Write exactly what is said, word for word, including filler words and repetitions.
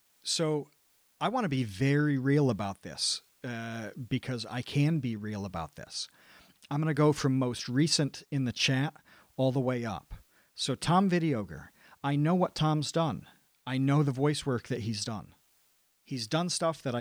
So I want to be very real about this uh, because I can be real about this. I'm going to go from most recent in the chat all the way up. So Tom Videogre, I know what Tom's done. I know the voice work that he's done. He's done stuff that I